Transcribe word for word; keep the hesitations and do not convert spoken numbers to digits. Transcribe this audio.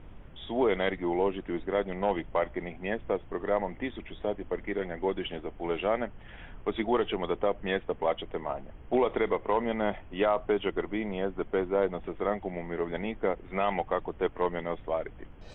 svu energiju uložiti u izgradnju novih parkirnih mjesta s programom tisuću sati parkiranja godišnje za Puležane, osigurat ćemo da ta mjesta plaćate manje. Pula treba promjene, ja, Peđa Grbin i S D P zajedno sa Strankom umirovljenika znamo kako te promjene ostvariti.